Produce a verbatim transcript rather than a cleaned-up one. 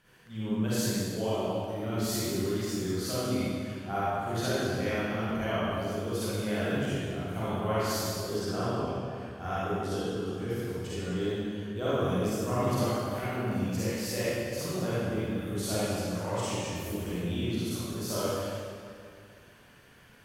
you were missing the wild. You know, see the reason there was so many uh, Crusaders down unpowered because they were so many out injured. You know, Colin Grace is another one. Uh, it, was a, it was a perfect opportunity. And the other thing is the Brumbies, I can't remember the exact stat. Some of them haven't been the Crusaders in Christchurch for fourteen years or something. So